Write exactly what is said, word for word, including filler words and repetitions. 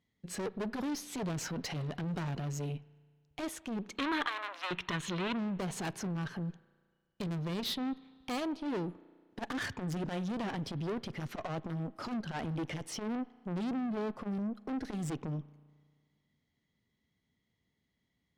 begrüßt sie das Hotel am Badersee. Es gibt immer einen Weg, das Leben besser zu machen. Innovation and you. Beachten Sie bei jeder Antibiotikaverordnung Kontraindikation, Nebenwirkungen und Risiken.